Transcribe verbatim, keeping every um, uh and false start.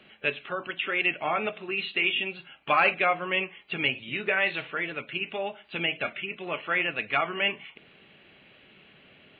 that's perpetrated on the police stations by government to make you guys afraid of the people, to make the people afraid of the government.